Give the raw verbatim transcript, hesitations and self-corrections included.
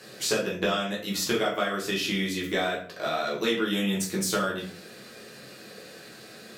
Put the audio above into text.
said than done. You've still got virus issues. You've got uh, labor unions concerned.